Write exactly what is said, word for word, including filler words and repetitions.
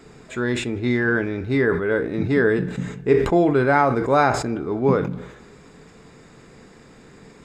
saturation here and in here, but in here it, it pulled it out of the glass into the wood.